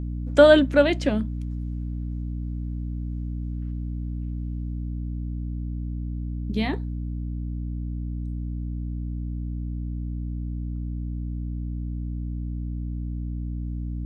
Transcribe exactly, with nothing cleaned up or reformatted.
todo el provecho. ¿Ya?